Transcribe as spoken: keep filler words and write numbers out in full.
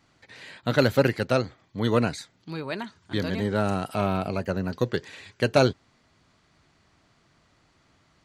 Ángeles Ferris, ¿qué tal? Muy buenas. Muy buenas, Antonio. Bienvenida a, a la cadena COPE. ¿Qué tal?